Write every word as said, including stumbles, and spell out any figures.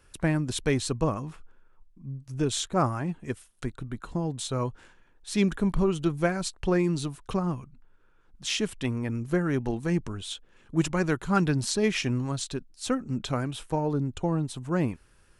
spanned the space above. The sky, if they could be called so, seemed composed of vast plains of cloud, shifting and variable vapors, which by their condensation must at certain times fall in torrents of rain.